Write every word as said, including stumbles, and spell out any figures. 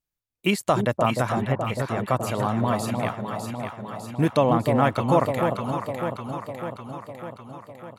Istahdetaan tähän hetkessä ja katsellaan maisemia. Nyt ollaankin aika korkealla.